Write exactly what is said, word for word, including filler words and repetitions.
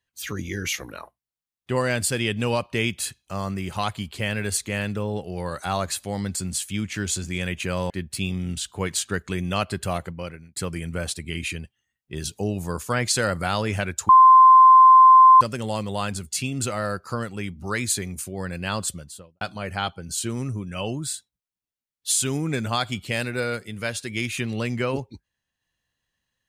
three years from now. Dorion said he had no update on the Hockey Canada scandal or Alex Formanson's future, says the N H L did teams quite strictly not to talk about it until the investigation is over. Frank Saravalli had a tweet, something along the lines of teams are currently bracing for an announcement. So that might happen soon. Who knows? Soon in Hockey Canada investigation lingo.